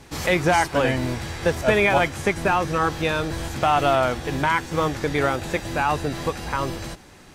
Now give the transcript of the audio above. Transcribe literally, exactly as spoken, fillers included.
Exactly. Spinning That's spinning at, at like six thousand R P Ms. About uh, maximum, it's going to be around six thousand foot-pounds